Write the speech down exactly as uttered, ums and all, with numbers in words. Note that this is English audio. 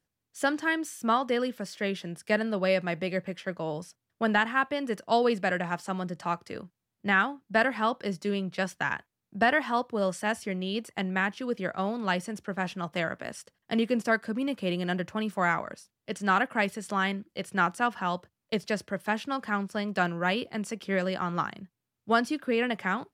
Sometimes small daily frustrations get in the way of my bigger picture goals. When that happens, it's always better to have someone to talk to. Now, BetterHelp is doing just that. BetterHelp will assess your needs and match you with your own licensed professional therapist, and you can start communicating in under twenty-four hours. It's not a crisis line, it's not self-help, it's just professional counseling done right and securely online. Once you create an account,